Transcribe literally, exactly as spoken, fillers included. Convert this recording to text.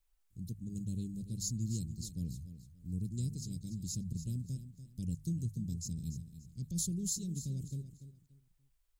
untuk mengendarai motor sendirian ke sekolah. Menurutnya, kecelakaan bisa berdampak pada tumbuh kembang sang anak. Apa solusi yang ditawarkan